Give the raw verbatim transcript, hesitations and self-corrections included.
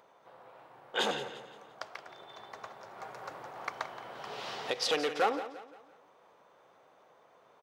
extended from